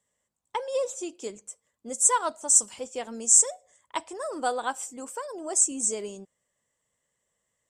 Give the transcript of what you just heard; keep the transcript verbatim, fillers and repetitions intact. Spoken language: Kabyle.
Am yal tikkelt, nettaɣ-d taṣebḥit iɣmisen akken ad nḍall ɣef tlufa n wass yezrin.